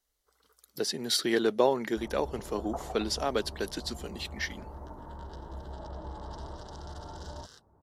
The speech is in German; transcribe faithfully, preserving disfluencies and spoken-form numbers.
Das industrielle Bauen geriet auch in Verruf, weil es Arbeitsplätze zu vernichten schien.